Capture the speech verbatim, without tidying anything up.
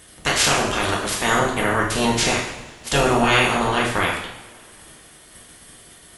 That shuttle pilot was found in a routine check, stowed away on the life raft.